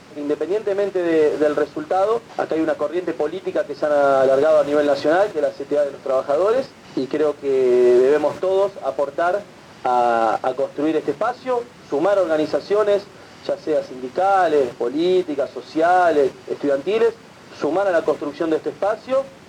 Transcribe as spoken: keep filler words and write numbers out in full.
Independientemente de, del resultado, acá hay una corriente política que se ha alargado a nivel nacional, que es la C T A de los Trabajadores, y creo que debemos todos aportar a, a construir este espacio, sumar organizaciones, ya sea sindicales, políticas, sociales, estudiantiles, sumar a la construcción de este espacio